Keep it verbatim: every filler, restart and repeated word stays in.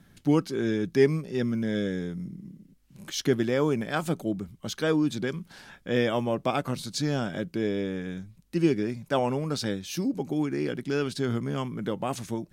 spurgte øh, dem, jamen, øh, skal vi lave en erfa-gruppe, og skrev ud til dem, øh, og måtte bare konstatere, at øh, det virkede ikke. Der var nogen, der sagde, super god idé, og det glæder vi os til at høre mere om, men det var bare for få.